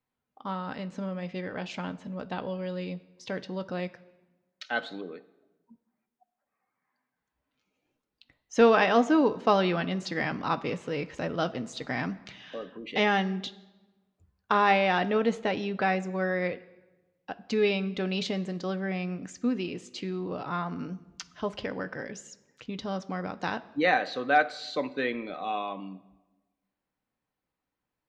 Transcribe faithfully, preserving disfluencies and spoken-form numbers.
uh, in some of my favorite restaurants and what that will really start to look like. So I also follow you on Instagram, obviously, because I love Instagram. Oh, appreciate it. And I uh, noticed that you guys were uh, doing donations and delivering smoothies to um, healthcare workers. Can you tell us more about that? Yeah, so that's something um,